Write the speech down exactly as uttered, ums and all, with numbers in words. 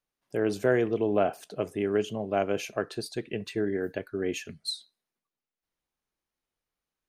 There is very little left of the original lavish artistic interior decorations.